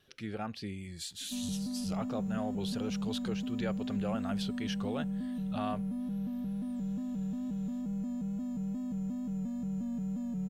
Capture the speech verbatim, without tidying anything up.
v rámci základného alebo stredoškolského štúdia, potom ďalej na vysokej škole. A